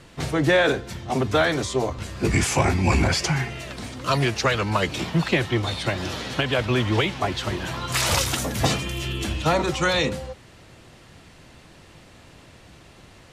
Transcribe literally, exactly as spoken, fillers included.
Forget it. I'm a dinosaur. It'll be fun one last time. I'm your trainer, Mikey. You can't be my trainer. Maybe I believe you ate my trainer. Time to train.